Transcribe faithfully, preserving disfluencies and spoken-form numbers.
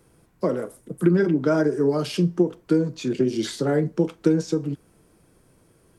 Olha, em primeiro lugar, eu acho importante registrar a importância do